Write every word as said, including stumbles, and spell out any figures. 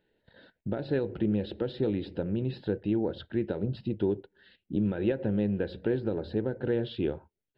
Va ser el primer especialista administratiu adscrit a l'Institut immediatament després de la seva creació.